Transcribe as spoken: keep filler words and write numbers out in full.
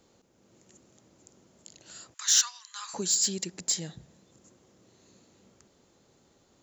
пошел нахуй сири где